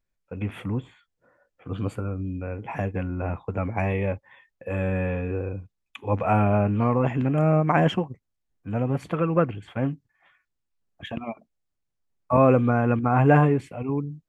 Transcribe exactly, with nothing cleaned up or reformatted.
اجيب فلوس، فلوس مثلا الحاجه اللي هاخدها معايا. أه وابقى ان انا رايح ان انا معايا شغل، ان انا بشتغل وبدرس، فاهم؟ عشان أ- اه لما لما اهلها يسالوني.